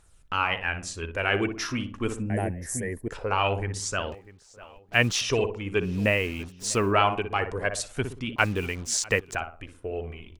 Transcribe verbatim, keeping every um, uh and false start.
I answered that I would treat with none save Clow himself, and shortly the knave, surrounded by perhaps fifty underlings, stepped up before me.